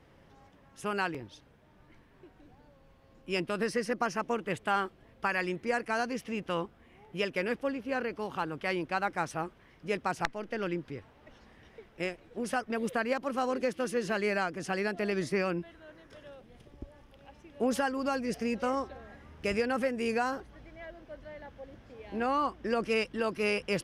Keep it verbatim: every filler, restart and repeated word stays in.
son aliens. Y entonces ese pasaporte está para limpiar cada distrito y el que no es policía recoja lo que hay en cada casa y el pasaporte lo limpie. Eh, un me gustaría, por favor, que esto se saliera, que saliera en televisión. Un saludo al distrito, que Dios nos bendiga. ¿Usted tiene algo en contra de la policía? No, lo que, lo que